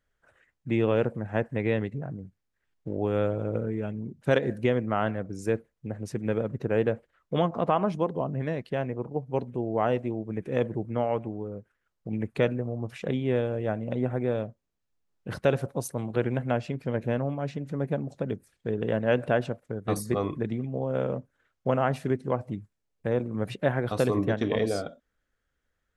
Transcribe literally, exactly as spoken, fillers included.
دي غيرت من حياتنا جامد يعني. ويعني فرقت جامد معانا، بالذات ان احنا سيبنا بقى بيت العيلة وما انقطعناش برضو عن هناك، يعني بنروح برضو عادي وبنتقابل وبنقعد و... وبنتكلم، وما فيش اي يعني اي حاجة اختلفت اصلا، غير ان احنا عايشين في مكان وهم عايشين في مكان مختلف. يعني عيلتي عايشة في في البيت اصلا القديم و... وانا عايش في بيت لوحدي. فهي ما فيش اي حاجة اصلا اختلفت بيت يعني خالص. العيله